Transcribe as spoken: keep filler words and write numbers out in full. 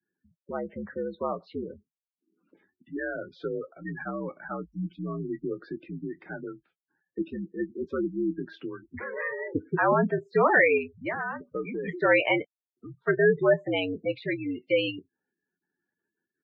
life and career as well, too. Yeah, so, I mean, how, how deep do you want the books? It can get kind of, it can, it, it's like a really big story. I want the story. Yeah, okay. The story. And for those listening, make sure you, they,